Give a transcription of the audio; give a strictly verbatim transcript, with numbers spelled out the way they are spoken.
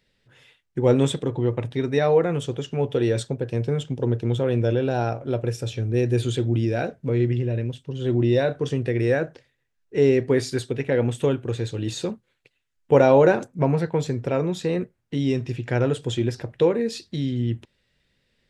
Igual no se preocupe, a partir de ahora nosotros como autoridades competentes nos comprometimos a brindarle la, la prestación de, de su seguridad. Hoy vigilaremos por su seguridad, por su integridad, eh, pues después de que hagamos todo el proceso, ¿listo? Por ahora vamos a concentrarnos en identificar a los posibles captores y